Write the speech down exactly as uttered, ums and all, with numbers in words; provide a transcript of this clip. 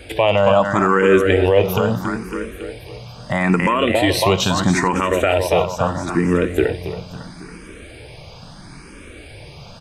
binary output array is being read through. And the bottom two switches control how fast that sound is being read through.